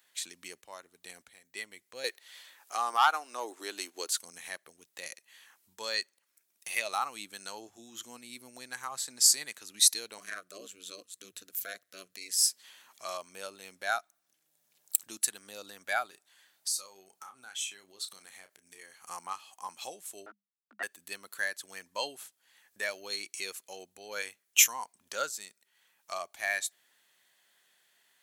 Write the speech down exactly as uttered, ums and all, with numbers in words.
actually be a part of a damn pandemic. But um, I don't know really what's going to happen with that. But hell, I don't even know who's going to even win the House and the Senate, because we still don't have those results due to the fact of this uh, mail-in ballot. Due to the mail-in ballot. So I'm not sure what's going to happen there. Um, I, I'm hopeful that the Democrats win both. That way, if old boy Trump doesn't uh, pass